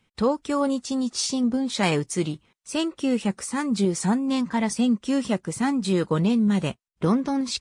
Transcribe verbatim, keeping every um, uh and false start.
東京日日新聞社へ移り、せんきゅうひゃくさんじゅうさんねんからせんきゅうひゃくさんじゅうごねんまでロンドン市